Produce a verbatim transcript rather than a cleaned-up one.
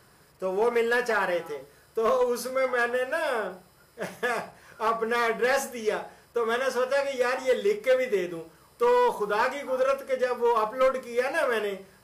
तो वो मिलना चाह रहे थे, तो उसमें मैंने ना अपना एड्रेस दिया। तो मैंने सोचा कि यार ये लिख के भी दे दूं। तो खुदा की कुदरत के जब वो अपलोड किया ना मैंने,